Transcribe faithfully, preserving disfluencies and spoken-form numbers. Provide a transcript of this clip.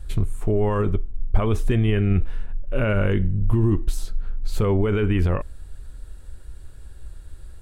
for the Palestinian uh, groups. So whether these are